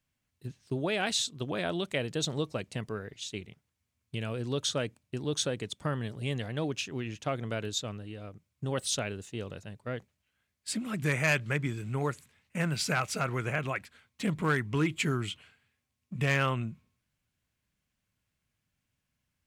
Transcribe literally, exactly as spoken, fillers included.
the way I the way I look at it, it doesn't look like temporary seating. You know, it looks like it looks like it's permanently in there. I know what you're, what you're talking about is on the uh, north side of the field, I think, right? Seemed like they had maybe the north and the south side where they had like temporary bleachers down